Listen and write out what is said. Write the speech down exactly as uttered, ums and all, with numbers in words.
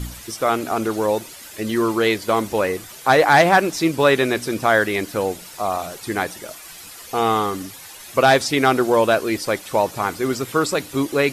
He's gone Underworld, and you were raised on Blade. I, I hadn't seen Blade in its entirety until uh, two nights ago. Um, but I've seen Underworld at least like twelve times. It was the first like bootleg